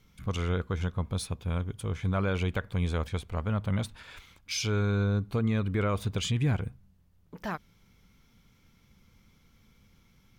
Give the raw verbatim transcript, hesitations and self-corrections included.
może jakąś rekompensatę, co się należy i tak to nie załatwia sprawy. Natomiast czy to nie odbiera ostatecznie wiary? Tak.